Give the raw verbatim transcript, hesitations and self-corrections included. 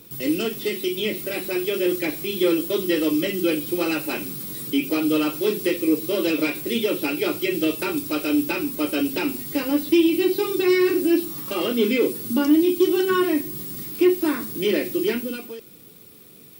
En noche siniestra salió del castillo el conde don Mendo en su alazán, y cuando la puente cruzó del rastrillo salió haciendo tam, patam, tam, patam, tam. Que les figues són verdes. Hola, Emilio. Bona nit i bona hora. Què fa? Mira, estudiando una poesía.